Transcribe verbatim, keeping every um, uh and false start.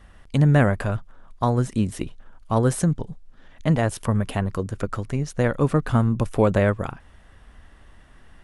In America, all is easy, all is simple, and as for mechanical difficulties, they are overcome before they arrive.